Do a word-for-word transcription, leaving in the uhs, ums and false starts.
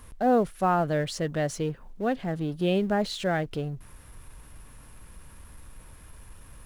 "Oh, father," said Bessie, "what have ye gained by striking?"